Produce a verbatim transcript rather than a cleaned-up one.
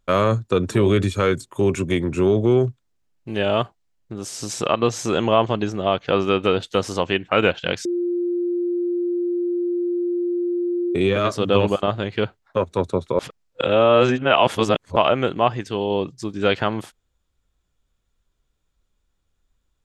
Ja, dann theoretisch halt Gojo gegen Jogo. Ja, das ist alles im Rahmen von diesem Arc. Also da- da- das ist auf jeden Fall der stärkste, wenn ich Ja, so darüber doch, nachdenke. doch, doch, doch, doch. Äh, sieht mir auch so sein. Vor allem mit Mahito, so dieser Kampf.